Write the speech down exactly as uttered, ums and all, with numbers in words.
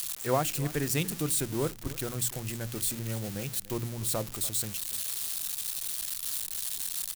Eu acho que representa o torcedor, porque eu não escondi minha torcida em nenhum momento. Todo mundo sabe que eu sou santista.